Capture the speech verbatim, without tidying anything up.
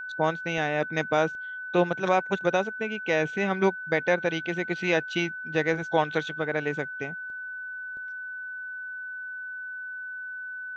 Response नहीं आया अपने पास। तो मतलब आप कुछ बता सकते हैं कि कैसे हम लोग बेटर तरीके से किसी अच्छी जगह से स्पॉन्सरशिप वगैरह ले सकते हैं।